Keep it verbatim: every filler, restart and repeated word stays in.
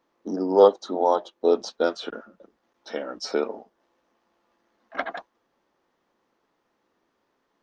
He loved to watch Bud Spencer and Terence Hill.